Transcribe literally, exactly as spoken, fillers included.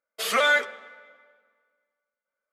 Flirt.